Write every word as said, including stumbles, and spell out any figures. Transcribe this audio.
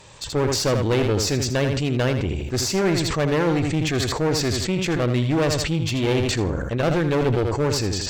Sports sub-label since nineteen ninety, the series primarily features courses featured on the U S P G A Tour and other notable courses.